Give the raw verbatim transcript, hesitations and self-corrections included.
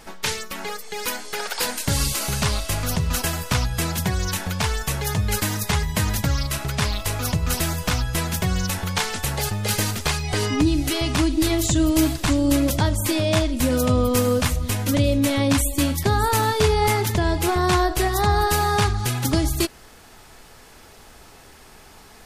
Не в бегу дне в шутку, а всерьез. Время истекает, как вода. Гости